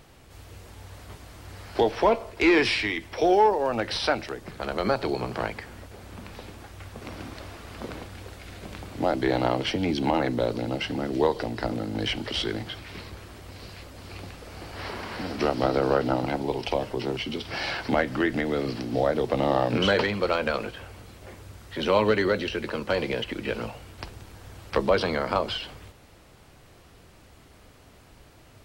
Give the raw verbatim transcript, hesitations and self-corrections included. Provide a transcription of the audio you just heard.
Well, what is she, poor or an eccentric? I never met the woman, Frank. Might be an out. If she needs money badly enough, she might welcome condemnation proceedings. I'll drop by there right now and have a little talk with her. She just might greet me with wide open arms. Maybe, but I doubt it. She's already registered a complaint against you, General, for buzzing her house.